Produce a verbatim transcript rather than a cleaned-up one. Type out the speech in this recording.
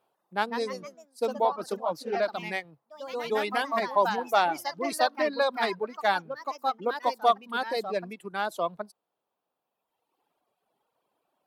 หนังหนึ่งซึ่งบ่ประสงค์ออกชื่อและตำแหน่งโดยหนังให้ข้อมูลว่าบริษัทได้เริ่มให้บริการรถก๊อกๆมาแต่เดือนมิถุนายนสองพัน